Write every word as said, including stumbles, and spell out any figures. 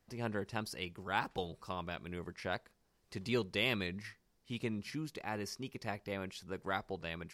Hunter attempts a grapple combat maneuver check. To deal damage, he can choose to add his sneak attack damage to the grapple damage